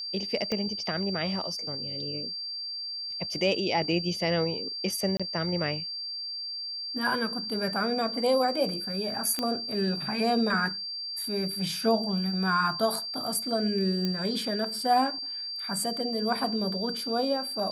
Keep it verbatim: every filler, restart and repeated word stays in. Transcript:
ايه الفئات اللي انت بتتعاملي معاها اصلا يعني؟ ابتدائي، اعدادي، ثانوي، ايه السن اللي بتتعاملي معاه؟ لا، انا كنت بتعامل مع ابتدائي واعدادي، فهي اصلا الحياة مع في, في الشغل مع ضغط اصلا العيشة نفسها. حسيت ان الواحد مضغوط شوية،